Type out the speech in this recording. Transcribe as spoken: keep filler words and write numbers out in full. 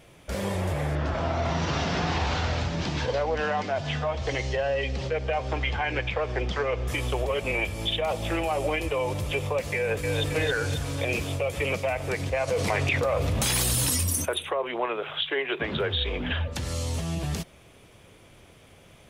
I went around that truck and a guy stepped out from behind the truck and threw a piece of wood and it shot through my window just like a spear and stuck in the back of the cab of my truck. That's probably one of the stranger things I've seen.